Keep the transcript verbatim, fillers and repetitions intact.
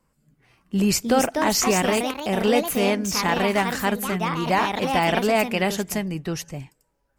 Listor asiarrek erletzeen sarreran jartzen dira eta erleak erasotzen dituzte.